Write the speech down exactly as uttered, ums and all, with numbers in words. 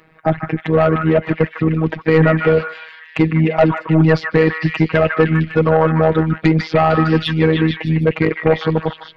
architetturale di applicazioni multitenant, che di alcuni aspetti che caratterizzano il modo di pensare e di agire dei team che possono